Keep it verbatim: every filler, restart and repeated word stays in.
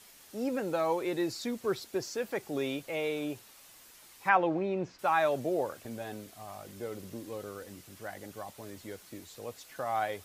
even though it is super specifically a Halloween style board. And then uh, go to the bootloader and you can drag and drop one of these U F twos. So let's try